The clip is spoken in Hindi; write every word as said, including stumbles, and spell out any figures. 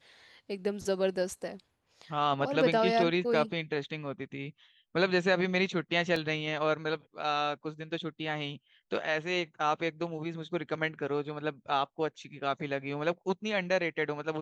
एकदम जबरदस्त है। हाँ और मतलब बताओ इनकी यार स्टोरीज कोई। काफी इंटरेस्टिंग होती थी। मतलब जैसे अभी मेरी छुट्टियां चल रही हैं और मतलब आ, कुछ दिन तो छुट्टियां ही। तो ऐसे एक, आप एक दो मूवीज मुझको रिकमेंड करो जो मतलब आपको अच्छी की काफी लगी हो, मतलब उतनी अंडररेटेड हो, मतलब